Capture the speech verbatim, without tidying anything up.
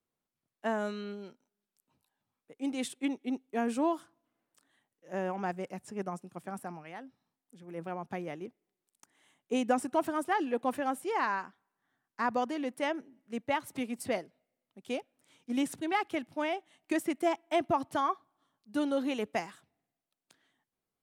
Euh, une des, une, une, un jour, euh, on m'avait attiré dans une conférence à Montréal. Je ne voulais vraiment pas y aller. Et dans cette conférence-là, le conférencier a, a abordé le thème des pères spirituels. Okay? Il exprimait à quel point que c'était important d'honorer les pères.